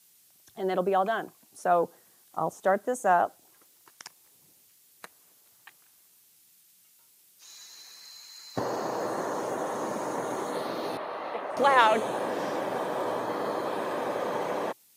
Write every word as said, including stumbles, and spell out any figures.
and it'll be all done. So I'll start this up. It's loud.